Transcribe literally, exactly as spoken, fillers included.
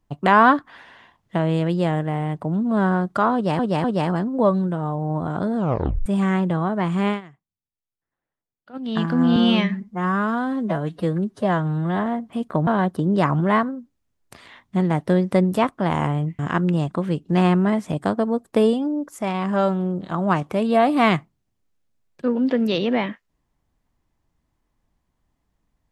đó. Rồi bây giờ là cũng ờ, có giải có giải có giải quán quân đồ ở xê hai đồ á bà ha. Có Ờ, nghe, có nghe. đó đội trưởng Trần đó thấy cũng ờ, triển vọng lắm, nên là tôi tin chắc là ờ, âm nhạc của Việt Nam á, sẽ có cái bước tiến xa hơn ở ngoài thế giới ha. Tôi cũng tin vậy á bà.